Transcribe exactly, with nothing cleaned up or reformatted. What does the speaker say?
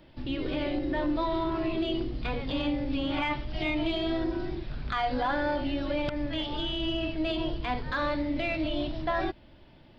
You in the morning and in the afternoon. I love you in the evening and underneath the